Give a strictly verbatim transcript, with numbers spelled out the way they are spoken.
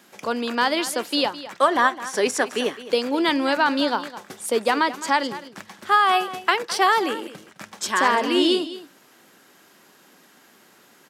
Con mi madre Sofía. Hola, soy Sofía. Tengo una nueva amiga. Se llama Charlie. Hi, I'm Charlie. Charlie.